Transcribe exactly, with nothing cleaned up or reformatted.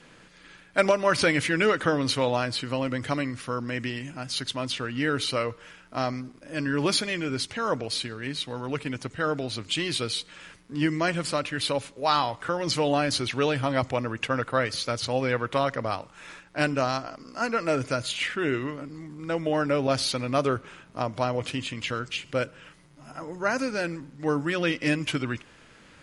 And one more thing, if you're new at Curwensville Alliance, you've only been coming for maybe uh, six months or a year or so, um, and you're listening to this parable series where we're looking at the parables of Jesus, you might have thought to yourself, wow, Curwensville Alliance is really hung up on the return of Christ. That's all they ever talk about. And uh, I don't know that that's true, no more, no less than another uh, Bible teaching church. But uh, rather than we're really into the return